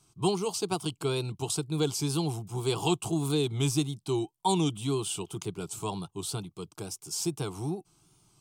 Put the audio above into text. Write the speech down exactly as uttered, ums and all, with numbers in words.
Bonjour, c'est Patrick Cohen. Pour cette nouvelle saison, vous pouvez retrouver mes éditos en audio sur toutes les plateformes au sein du podcast C'est à vous.